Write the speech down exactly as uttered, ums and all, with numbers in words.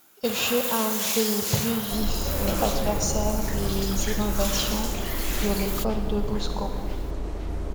Je suis un des plus vifs adversaires des innovations de l'école de Bosco.